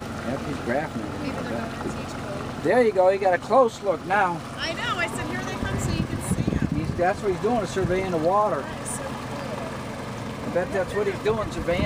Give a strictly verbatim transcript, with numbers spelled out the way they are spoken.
Yep, he's graphing it. Maybe they're going to teach code. There you go. You got a close look now. I know. I said, here they come so you can see them. He's, that's what he's doing, is surveying the water. That is so cool. I bet that's what he's doing, surveying.